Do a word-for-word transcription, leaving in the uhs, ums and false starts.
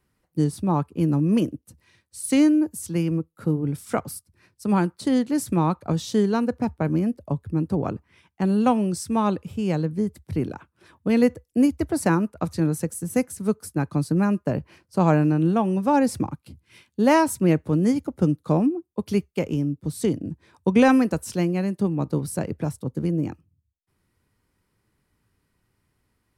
ny smak inom mint. Syn Slim Cool Frost. Som har en tydlig smak av kylande pepparmint och mentol. En långsmal helvit prilla. Och enligt nittio procent av trehundrasextiosex vuxna konsumenter så har den en långvarig smak. Läs mer på niko punkt com och klicka in på Syn. Och glöm inte att slänga din tomma dosa i plaståtervinningen.